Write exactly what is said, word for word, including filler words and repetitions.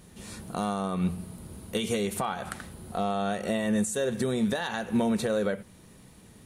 um, aka five. Uh, and instead of doing that momentarily by